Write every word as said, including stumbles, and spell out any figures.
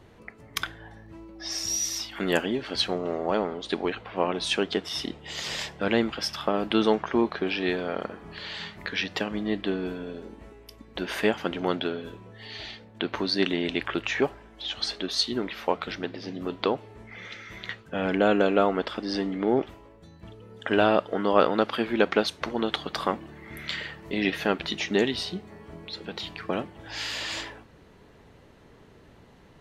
Si on y arrive, si on, ouais, on se débrouille pour avoir le suricate ici. Euh, là il me restera deux enclos que j'ai euh, que j'ai terminé de, de faire, enfin du moins de, de poser les, les clôtures sur ces deux-ci, donc il faudra que je mette des animaux dedans. Euh, là, là, là on mettra des animaux. Là on, aura, on a prévu la place pour notre train. Et j'ai fait un petit tunnel ici, sympathique, voilà.